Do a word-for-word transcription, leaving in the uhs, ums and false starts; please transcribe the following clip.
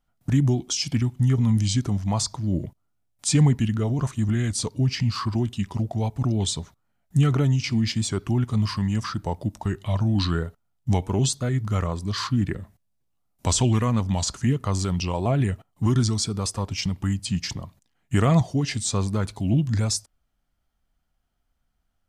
прибыл с четырехдневным визитом в Москву. Темой переговоров является очень широкий круг вопросов, не ограничивающийся только нашумевшей покупкой оружия. Вопрос стоит гораздо шире. Посол Ирана в Москве Казем Джалали выразился достаточно поэтично. Иран хочет создать клуб для